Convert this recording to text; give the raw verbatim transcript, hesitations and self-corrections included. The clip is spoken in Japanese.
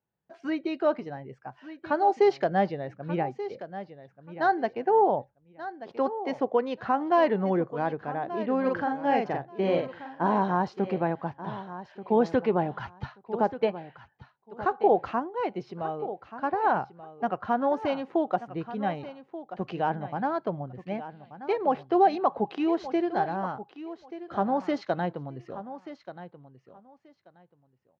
続いていくわけじゃないですか。可能性しかないじゃないですか、未来って。なんだけど、人ってそこに考える能力があるから、いろいろ考えちゃって、ああ、ああしとけばよかった、こうしとけばよかったとかって、過去を考えてしまうから、なんか可能性にフォーカスできない時があるのかなと思うんですね。でも人は今呼吸をしてるなら、可能性しかないと思うんですよ。